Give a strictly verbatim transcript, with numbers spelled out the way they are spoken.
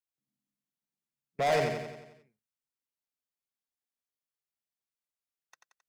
Nein.